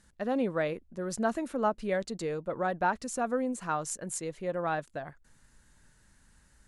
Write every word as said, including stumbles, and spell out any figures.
At any rate, there was nothing for Lapierre to do but ride back to Savarine's house and see if he had arrived there.